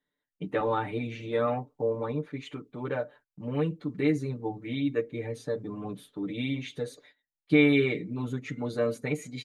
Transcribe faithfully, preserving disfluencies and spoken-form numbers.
Então, a região com uma infraestrutura muito desenvolvida, que recebe muitos turistas, que nos últimos anos tem se